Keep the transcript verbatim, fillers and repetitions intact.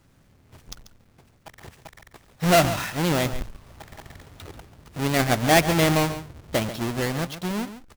Anyway, we now have Magnum ammo. Thank you very much, game.